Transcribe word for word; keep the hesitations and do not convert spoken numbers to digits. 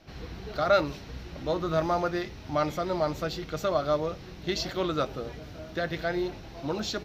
कारण बौद्ध धर्मामध्ये माणसानं माणसाशी कसं वागावं हे शिकवलं जातं। त्या ठिकाणी मनुष्य